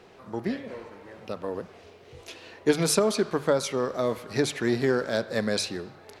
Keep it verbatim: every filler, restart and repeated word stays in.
Bobby? Daar boven. Is an associate professor of history here at M S U.